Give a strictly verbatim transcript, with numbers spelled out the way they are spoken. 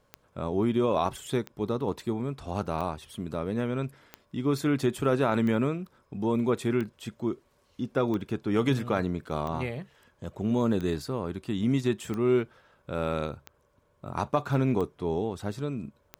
오히려 압수수색보다도 어떻게 보면 더하다 싶습니다. 왜냐하면은 이것을 제출하지 않으면은 무언가 죄를 짓고 있다고 이렇게 또 여겨질 음. 거 아닙니까? 예. 공무원에 대해서 이렇게 임의 제출을 어, 압박하는 것도 사실은